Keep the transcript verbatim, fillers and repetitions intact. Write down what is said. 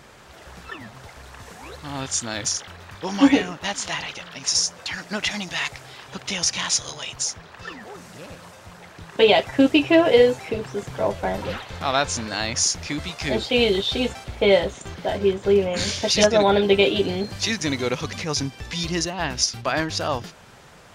Oh, that's nice. Oh, Mario, that's that. I, I just turn, no turning back. Hooktail's castle awaits. But yeah, Koopy-Koo is Koops' girlfriend. Oh, that's nice. Koopy-Koo. And she, she's pissed that he's leaving, because she doesn't want him to get eaten. She's gonna go to Hooktails and beat his ass by herself.